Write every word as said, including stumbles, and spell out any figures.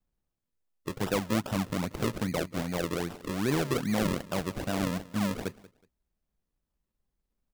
because I do come from a coaching background where there's a little bit more of a challenge in the